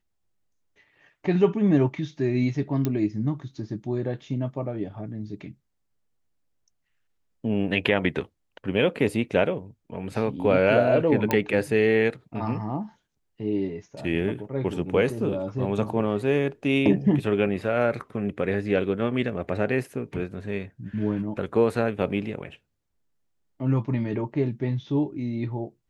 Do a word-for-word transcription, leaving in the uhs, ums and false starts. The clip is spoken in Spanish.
¿Qué es lo primero que usted dice cuando le dicen, no, que usted se puede ir a China para viajar, no sé qué? Mm, ¿En qué ámbito? Primero que sí, claro. Vamos a Sí, cuadrar qué claro, es lo que uno hay que que... hacer. Ujú. Ajá, eh, está en lo Sí, por correcto, eso es lo que se debe supuesto. hacer, Vamos a porque, conocer, tin, empiezo a organizar con mi pareja si algo no, mira, va a pasar esto, entonces no sé, bueno, tal cosa, mi familia, bueno. lo primero que él pensó y dijo.